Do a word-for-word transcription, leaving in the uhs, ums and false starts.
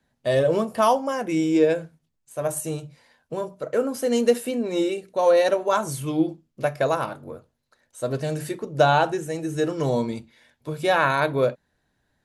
Era uma calmaria, sabe assim, uma, pra- eu não sei nem definir qual era o azul daquela água. Sabe, eu tenho dificuldades em dizer o nome, porque a água